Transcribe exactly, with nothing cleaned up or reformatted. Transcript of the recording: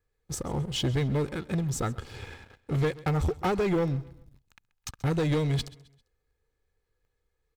שבעים, לא, אין, אין לי מושג. ואנחנו עד היום, עד היום יש